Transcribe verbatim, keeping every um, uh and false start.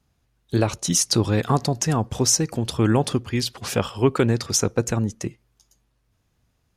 L'artiste aurait intenté un procès contre l'entreprise pour faire reconnaître sa paternité.